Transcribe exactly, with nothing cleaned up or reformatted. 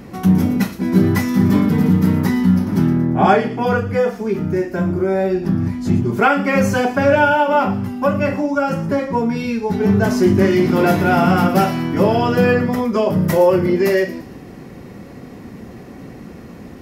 Ay, ¿por qué fuiste tan cruel? Si tu franqueza esperaba, porque jugaste conmigo, prendas y te idolatraba. Yo del mundo olvidé